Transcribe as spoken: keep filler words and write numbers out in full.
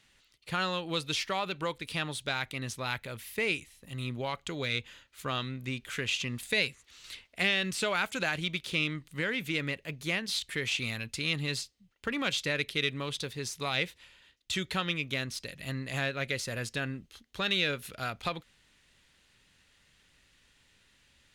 kind of was the straw that broke the camel's back in his lack of faith, and he walked away from the Christian faith. And so after that, he became very vehement against Christianity, and has pretty much dedicated most of his life to coming against it. And had, like I said, has done plenty of uh, public